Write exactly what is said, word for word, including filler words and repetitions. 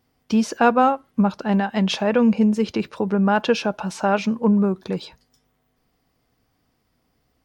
Dies aber macht eine Entscheidung hinsichtlich problematischer Passagen unmöglich.